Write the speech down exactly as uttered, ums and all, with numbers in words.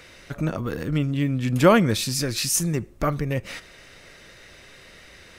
No, but I mean, you're enjoying this. She's she's sitting there bumping her.